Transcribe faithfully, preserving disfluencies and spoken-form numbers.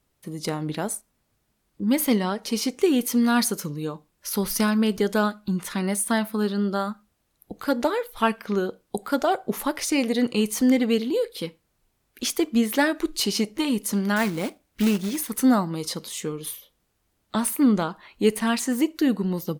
bahsedeceğim biraz. Mesela çeşitli eğitimler satılıyor. Sosyal medyada, internet sayfalarında o kadar farklı, o kadar ufak şeylerin eğitimleri veriliyor ki. İşte bizler bu çeşitli eğitimlerle bilgiyi satın almaya çalışıyoruz. Aslında yetersizlik duygumuzla